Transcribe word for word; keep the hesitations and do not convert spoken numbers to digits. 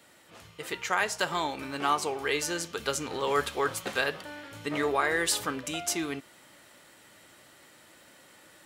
If it tries to home and the nozzle raises but doesn't lower towards the bed, then your wires from D two and